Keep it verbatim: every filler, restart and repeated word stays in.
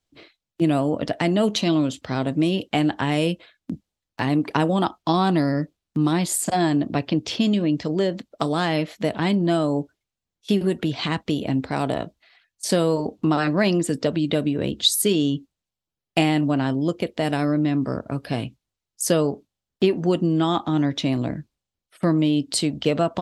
you know, I know Chandler was proud of me, and I, I'm, I want to honor my son by continuing to live a life that I know he would be happy and proud of. So my rings is W W H C. And when I look at that, I remember, okay, so it would not honor Chandler for me to give up